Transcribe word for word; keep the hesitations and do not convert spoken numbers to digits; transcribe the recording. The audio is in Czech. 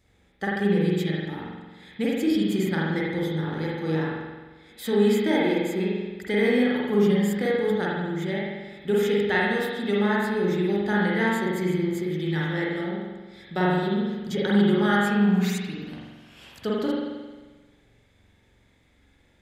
Taky nevyčerpal. Nechci říct si snad nepoznal, jako já. Jsou jisté věci, které jen oko ženské poznat může, do všech tajností domácího života nedá se cizinci vždy nahlédnout, bavím, že ani domácímu mužským. V tomto